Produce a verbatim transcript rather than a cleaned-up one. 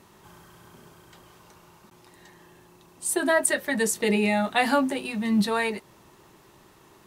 So that's it for this video. I hope that you've enjoyed